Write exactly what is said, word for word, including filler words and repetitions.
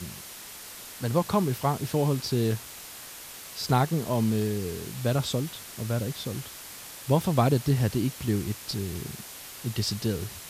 men hvor kom vi fra i forhold til snakken om, øh, hvad der er solgt, og hvad der ikke er solgt? Hvorfor var det, at det her det ikke blev et, øh, et decideret